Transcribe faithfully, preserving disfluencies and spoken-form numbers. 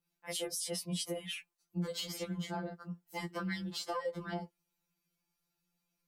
О чем сейчас мечтаешь? Быть счастливым человеком. Это моя мечта, это моя...